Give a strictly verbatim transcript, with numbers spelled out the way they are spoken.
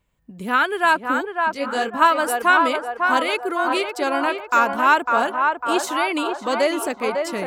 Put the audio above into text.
ध्यान राखू जे गर्भावस्थामे हरेक रोगीक चरणक आधार पर ई श्रेणी बदलि सकैत छै।